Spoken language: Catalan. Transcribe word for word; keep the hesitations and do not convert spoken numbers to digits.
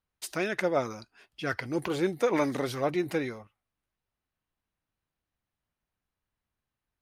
Està inacabada, ja que no presenta l'enrajolat interior.